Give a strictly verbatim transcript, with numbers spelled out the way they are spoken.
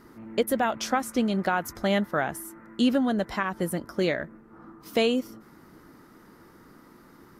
It's about trusting in God's plan for us, even when the path isn't clear. Faith,